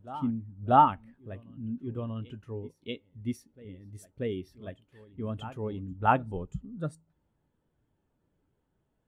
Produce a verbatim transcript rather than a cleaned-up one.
thin black, like you don't want to draw it, this uh, this place, like you want to draw in blackboard, just